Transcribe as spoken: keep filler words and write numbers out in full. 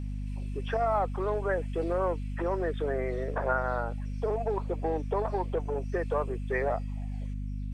တခြားကလုံးပဲကျွန်တော်ပြောမယ်ဆိုရင်အာသုံးဖို့တပုံသုံးဖို့တပုံတက်တော့ပြီစေက